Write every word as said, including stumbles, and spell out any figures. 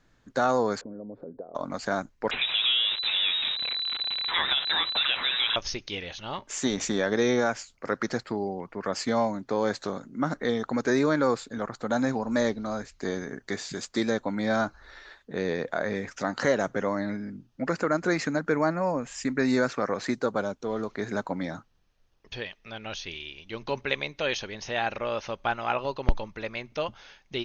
Saltado es un lomo saltado, ¿no? O sea, por... Si quieres, ¿no? Sí, sí, agregas, repites tu, tu ración, todo esto. Más, eh, como te digo, en los, en los restaurantes gourmet, ¿no? Este, que es estilo de comida eh, eh, extranjera, pero en un restaurante tradicional peruano siempre lleva su arrocito para todo lo que es la comida. Sí, no, no, sí. Yo un complemento, eso, bien sea arroz o pan o algo, como complemento de